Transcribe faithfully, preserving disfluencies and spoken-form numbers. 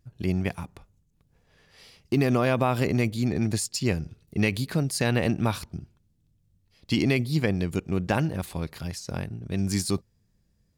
lehnen wir ab. In erneuerbare Energien investieren, Energiekonzerne entmachten. Die Energiewende wird nur dann erfolgreich sein, wenn sie so